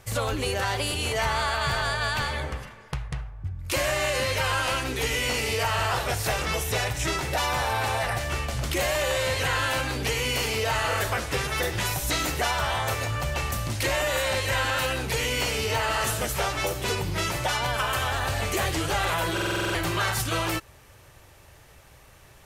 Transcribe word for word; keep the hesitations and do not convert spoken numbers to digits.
Solidaridad. Che gran dia per fermarsi a ayudar. Che gran dia repartir felicidad. Che gran día es nuestra oportunidad de ayudar más lo